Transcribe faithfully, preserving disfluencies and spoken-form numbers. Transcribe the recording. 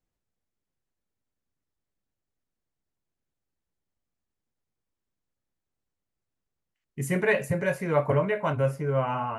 ¿Y siempre, siempre has ido a Colombia cuando has ido a,